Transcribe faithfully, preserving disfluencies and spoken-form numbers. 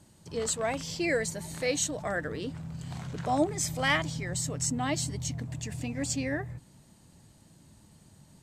Is right here is the facial artery. The bone is flat here, so it's nice that you can put your fingers here